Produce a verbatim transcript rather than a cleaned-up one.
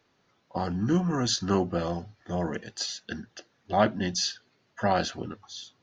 are numerous Nobel laureates and Leibniz Prize winners.